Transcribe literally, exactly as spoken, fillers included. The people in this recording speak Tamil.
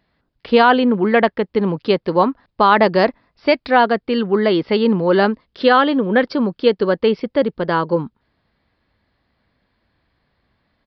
க்யாலின் உள்ளடக்கத்தின் முக்கியத்துவம் பாடகர் செட் ராகத்தில் உள்ள இசையின் மூலம் க்யாலின் உணர்ச்சி முக்கியத்துவத்தை சித்தரிப்பதாகும்.